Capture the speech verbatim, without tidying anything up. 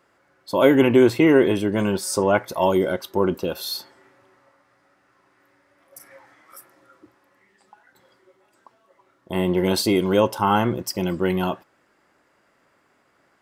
So all you're going to do is here is you're going to select all your exported T I Fs. And you're going to see in real time, it's going to bring up